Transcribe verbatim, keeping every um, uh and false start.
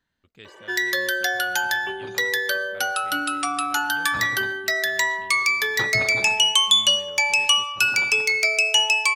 Orquesta de música maravillosa para gente maravillosa. Y estamos en su número tres, que es